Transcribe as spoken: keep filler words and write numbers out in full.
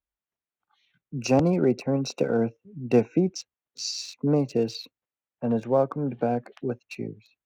Jenny returns to Earth, defeats Smetus, and is welcomed back with cheers.